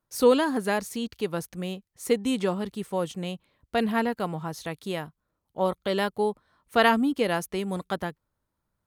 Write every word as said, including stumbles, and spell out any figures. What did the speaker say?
سولہ ہزار سیٹ کے وسط میں سدی جوہر کی فوج نے پنہالہ کا محاصرہ کیا اور قلعہ کو فراہمی کے راستے منقطع